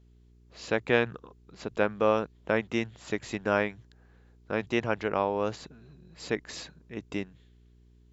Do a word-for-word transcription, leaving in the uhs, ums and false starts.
second September nineteen sixty nine nineteen hundred hours six eighteen